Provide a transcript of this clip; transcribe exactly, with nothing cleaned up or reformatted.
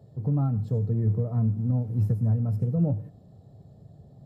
ろくまん丁というの一節にありますけれども、